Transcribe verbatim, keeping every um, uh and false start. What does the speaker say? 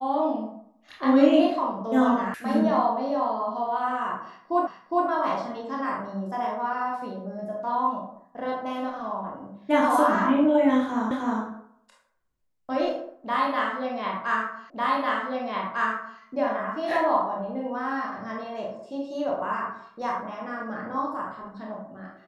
งอันอุ๊ยนี้ถ่อมตัยอมนะไม่ยอมไม่ยอมเพราะว่าพูดพูดมาหลายชนิดขนาดนี้แสดงว่าฝีมือจะต้องเลิศแน่นอนอยากแต่ว่าสอนให้เลยอะค่ะค่ะเฮ้ยได้นะยังไงอะได้นะยังไงอะเดี๋ยวนะพี่จะบอกก่อนนิดหนึ่งว่างานอดิเรกที่พี่แบบว่าอยากแนะนำอะนอกจากทำขนมอะ